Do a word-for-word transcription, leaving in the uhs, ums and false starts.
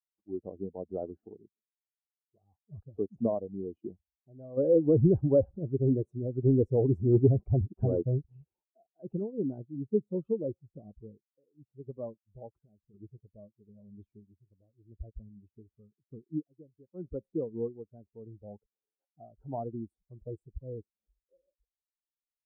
we're talking about driver shortage. Wow. Okay. So it's not a new issue. I know what, what everything that's everything that's old is new again, kind of, kind right. of thing. I can only imagine. You say social license to operate. We think about bulk transfer. We think about the rail industry. We think about even the pipeline industry for, for again different, but still, we're, we're transporting bulk uh, commodities from place to place.